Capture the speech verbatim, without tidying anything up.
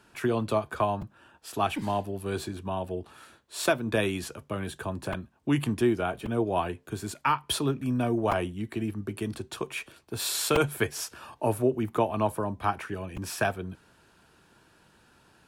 Patreon.com slash Marvel versus Marvel. Seven days of bonus content. We can do that. Do you know why? Because there's absolutely no way you could even begin to touch the surface of what we've got on offer on Patreon in seven